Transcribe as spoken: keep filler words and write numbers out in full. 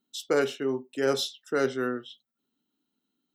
special guest treasures